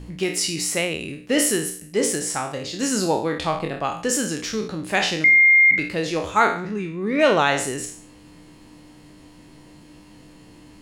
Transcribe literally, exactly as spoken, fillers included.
gets you saved. This is this is salvation. This is what we're talking about. This is a true confession, because your heart really realizes